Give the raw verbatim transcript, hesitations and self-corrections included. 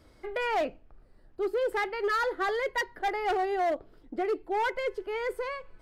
ਤੁਸੀਂ ਸਾਡੇ ਨਾਲ ਹਾਲੇ ਤੱਕ ਖੜੇ ਹੋਏ ਹੋ। ਜਿਹੜੀ ਕੋਰਟ ਵਿੱਚ ਕੇਸ है